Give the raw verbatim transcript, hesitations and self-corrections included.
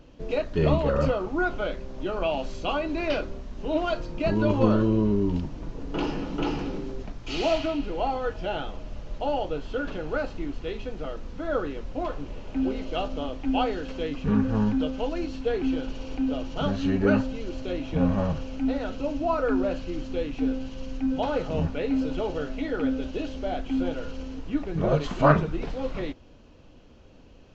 Get Big oh, arrow. Terrific! You're all signed in. Let's get Woohoo. to work. Welcome to our town. All the search and rescue stations are very important. We've got the fire station, mm-hmm. the police station, the mountain rescue station, uh-huh. and the water rescue station. My home base is over here at the dispatch center. You can go to each of these locations.